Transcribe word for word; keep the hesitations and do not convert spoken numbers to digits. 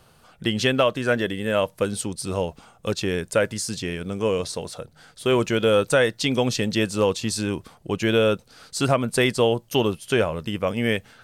领先到第三节领先到分数之后，而且在第四节有能够有守成，所以我觉得在进攻衔接之后，其实我觉得是他们这一周做的最好的地方，因为